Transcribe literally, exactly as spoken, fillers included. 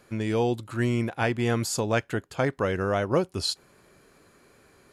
In the old green I B M Selectric typewriter, I wrote this.